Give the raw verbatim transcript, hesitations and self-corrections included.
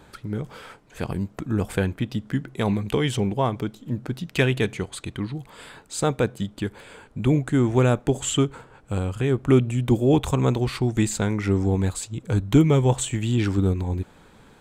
streamers, faire une, leur faire une petite pub, et en même temps ils ont le droit à un petit, une petite caricature, ce qui est toujours sympathique. Donc euh, voilà pour ce euh, réupload du Draw Trollman Draw Show V cinq, je vous remercie euh, de m'avoir suivi et je vous donne rendez-vous